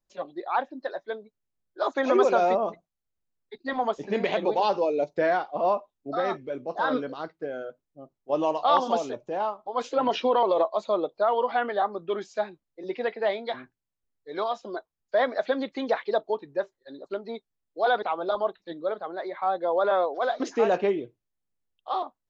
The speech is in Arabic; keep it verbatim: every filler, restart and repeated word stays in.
دي، عارف انت الافلام دي لو فيلم أيوة مثلا في اتنين ممثلين اتنين بيحبوا بعض ولا بتاع اه وجايب آه. البطله اللي معاك ت... ولا رقاصه آه ولا بتاع ممثله مشهوره ولا رقاصه ولا بتاع، وروح اعمل يا عم الدور السهل اللي كده كده هينجح م. اللي هو اصلا فاهم. الافلام دي بتنجح كده بقوه الدفع، يعني الافلام دي ولا بتعمل لها ماركتنج ولا بتعمل لها اي حاجه ولا ولا استهلاكيه اه